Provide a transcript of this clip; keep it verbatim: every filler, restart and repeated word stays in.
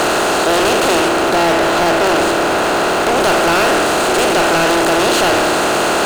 anything that happens to the plant with the planting condition